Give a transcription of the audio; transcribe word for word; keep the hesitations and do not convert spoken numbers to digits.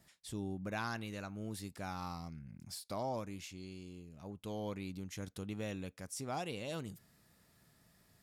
su brani della musica mh, storici, autori di un certo livello e cazzi vari, è un